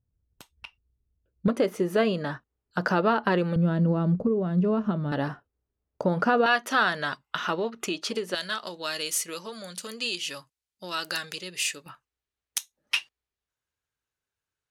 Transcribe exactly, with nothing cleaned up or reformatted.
Muteesi Zaina akaba ari munywani wa mukuru wangye ow'ahamara kwonka baataana ahabw'obutaikirizana obwareesirweho omuntu ondiijo owagambire ebishuba.